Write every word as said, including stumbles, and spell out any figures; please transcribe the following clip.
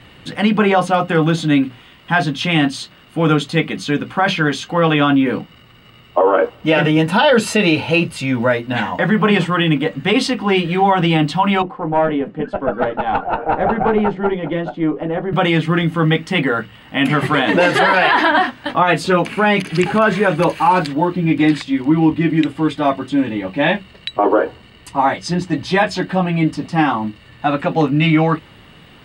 Anybody else out there listening has a chance for those tickets, so the pressure is squarely on you. All right. Yeah, the entire city hates you right now. Everybody is rooting to get... Basically, you are the Antonio Cromartie of Pittsburgh right now. Everybody is rooting against you, and everybody is rooting for McTigger and her friend. That's right. All right, so, Frank, because you have the odds working against you, we will give you the first opportunity, okay? All right. All right, since the Jets are coming into town, I have a couple of New York